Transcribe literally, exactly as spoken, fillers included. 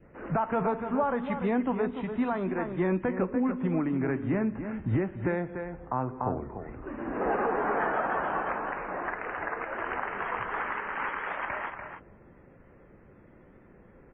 Dacă veți lua recipientul, veți citi la ingrediente că ultimul ingredient este alcoolul.